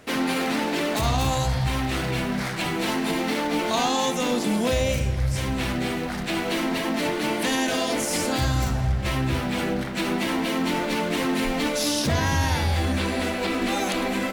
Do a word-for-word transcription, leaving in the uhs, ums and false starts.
All, all those waves, that old sun, shine.